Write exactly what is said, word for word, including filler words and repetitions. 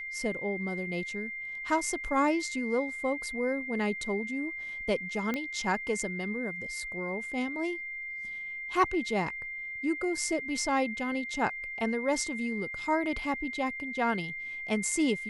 said Old Mother Nature. "How surprised you little folks were when I told you that Johnny Chuck is a member of the Squirrel family. Happy Jack, you go sit beside Johnny Chuck, and the rest of you look hard at Happy Jack and Johnny and see if